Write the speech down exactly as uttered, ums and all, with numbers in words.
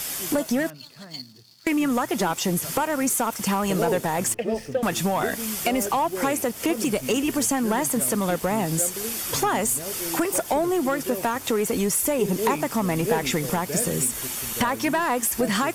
like your premium luggage options, buttery soft Italian leather bags, and so much more. And is all priced at fifty to eighty percent less than similar brands. Plus, Quince only works with factories that use safe and ethical manufacturing practices. Pack your bags with high